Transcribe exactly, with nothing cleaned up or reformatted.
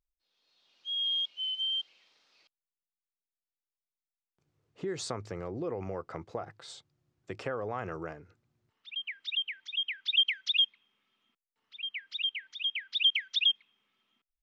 Here's something a little more complex: the Carolina wren.